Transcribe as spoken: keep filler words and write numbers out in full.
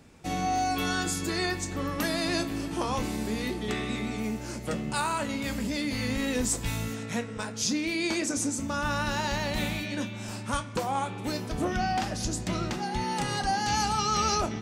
For I am his, and my Jesus is mine. I'm bought with the precious blood.